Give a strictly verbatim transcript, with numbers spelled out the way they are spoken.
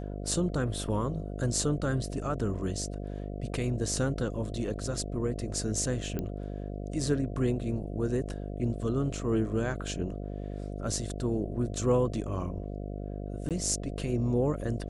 Sometimes one and sometimes the other wrist became the center of the exasperating sensation, easily bringing with it involuntary reaction, as if to withdraw the arm. This became more and